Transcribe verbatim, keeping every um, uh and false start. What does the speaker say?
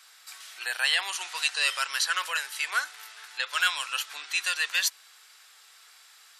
Le rallamos un poquito de parmesano por encima, le ponemos los puntitos de pesto